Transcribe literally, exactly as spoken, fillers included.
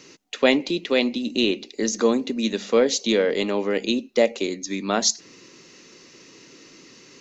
twenty twenty-eight is going to be the first year in over eight decades we must